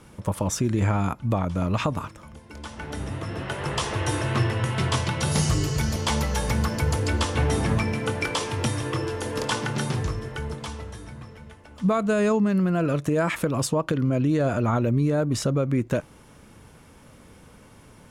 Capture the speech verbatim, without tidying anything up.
تفاصيلها بعد لحظات. بعد يوم من الارتياح في الأسواق المالية العالمية بسبب